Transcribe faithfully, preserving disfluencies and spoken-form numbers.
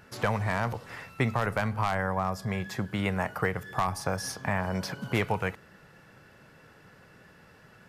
don't have. Being part of Empire allows me to be in that creative process and be able to